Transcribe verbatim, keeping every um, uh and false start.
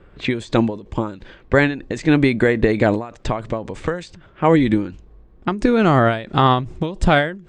that you have stumbled upon. Brandon, it's going to be a great day. Got a lot to talk about. But first, how are you doing? I'm doing all right. Um, a little tired.